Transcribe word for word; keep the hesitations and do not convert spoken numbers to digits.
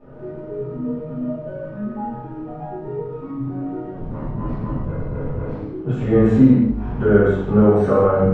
As you can see, there's no sign